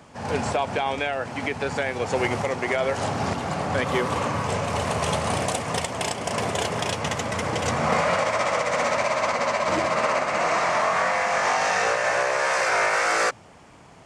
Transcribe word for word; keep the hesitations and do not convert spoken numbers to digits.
and stuff down there. You get this angle so we can put them together. Thank you.